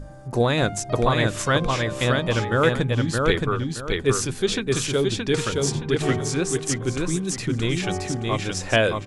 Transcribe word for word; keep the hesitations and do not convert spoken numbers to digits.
Glance upon a French and an American newspaper is sufficient to show the difference which exists between the two nations on this head.